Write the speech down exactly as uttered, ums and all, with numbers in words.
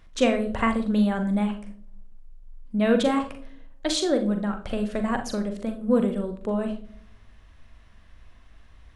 Jerry patted me on the neck. "No, Jack, a shilling would not pay for that sort of thing, would it, old boy?"